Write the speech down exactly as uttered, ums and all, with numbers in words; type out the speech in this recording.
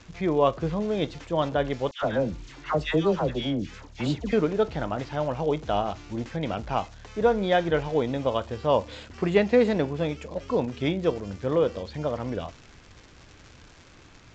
씨피유와 그 성능에 집중한다기보다는 제조사들이 우리 씨피유를 이렇게나 많이 사용을 하고 있다, 우리 편이 많다, 이런 이야기를 하고 있는 것 같아서 프리젠테이션의 구성이 조금 개인적으로는 별로였다고 생각을 합니다.